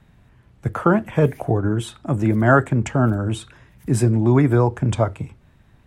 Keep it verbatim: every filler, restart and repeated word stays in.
The current headquarters of the American Turners is in Louisville, Kentucky.